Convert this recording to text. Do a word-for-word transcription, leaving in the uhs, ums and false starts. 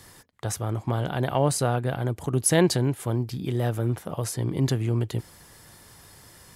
Das war nochmal eine Aussage einer Produzentin von The Eleventh aus dem Interview mit dem